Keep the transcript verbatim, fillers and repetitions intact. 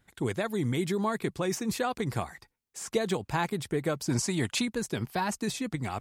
with every major marketplace and shopping cart. Schedule package pickups and see your cheapest and fastest shipping options